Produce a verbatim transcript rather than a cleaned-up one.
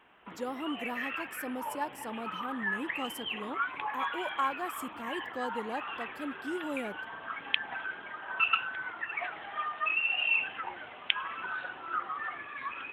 जँ हम ग्राहकक समस्याक समाधान नहि कऽ सकलहुँ आ ओ आगाँ सिकाइति कऽ देलक तखन की होयत?